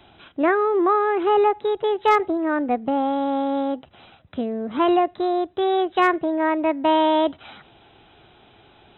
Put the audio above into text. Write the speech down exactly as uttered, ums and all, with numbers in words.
No more Hello Kitties jumping on the bed. Two Hello Kitties jumping on the bed.